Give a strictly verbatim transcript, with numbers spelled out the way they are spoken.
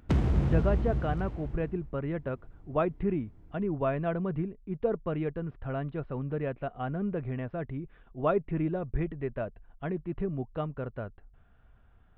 जगाच्या कानाकोपऱ्यातील पर्यटक वायथिरी आणि वायनाडमधील इतर पर्यटन स्थळांच्या सौंदर्याचा आनंद घेण्यासाठी वायथिरीला भेट देतात आणि तिथे मुक्काम करतात.